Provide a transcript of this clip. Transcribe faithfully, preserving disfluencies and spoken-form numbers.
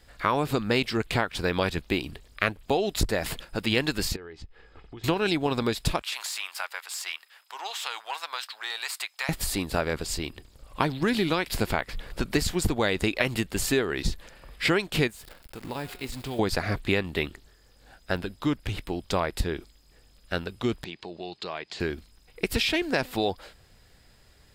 however major a character they might have been. And Bold's death at the end of the series was not only one of the most touching scenes I've ever seen, but also one of the most realistic death scenes I've ever seen. I really liked the fact that this was the way they ended the series, showing kids that life isn't always a happy ending, and that good people die too. And that good people will die too. It's a shame, therefore,